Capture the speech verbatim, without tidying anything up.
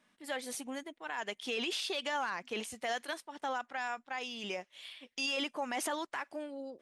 episódio da segunda temporada, que ele chega lá, que ele se teletransporta lá pra, pra ilha, e ele começa a lutar com o,